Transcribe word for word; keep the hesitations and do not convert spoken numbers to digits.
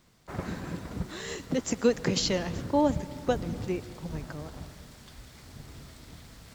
That's a good question. I forgot what, what we played. Oh my god.